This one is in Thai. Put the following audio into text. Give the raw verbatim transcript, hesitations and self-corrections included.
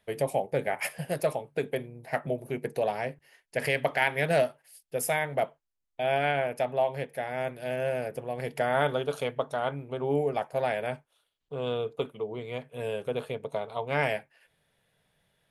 เฮ้ยเจ้าของตึกอะเจ้าของตึกเป็นหักมุมคือเป็นตัวร้ายจะเคลมประกันงั้นเถอะจะสร้างแบบอ่าจำลองเหตุการณ์เออจำลองเหตุการณ์แล้วจะเคลมประกันไม่รู้หลักเท่าไหร่นะเออตึกหรูอย่างเงี้ยเออก็จะเคลมประกันเอาง่ายอะ